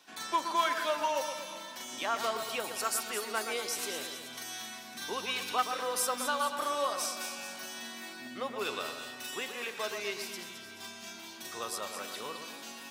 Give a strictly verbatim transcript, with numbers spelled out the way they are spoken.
Бухой холоп! Я обалдел, застыл на месте, убит вопросом на вопрос. Ну было, выпили по двести, глаза протер,